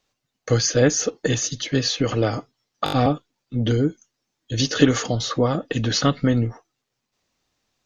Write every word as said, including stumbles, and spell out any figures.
Possès est située sur la à de Vitry-le-François et de Sainte-Menehould.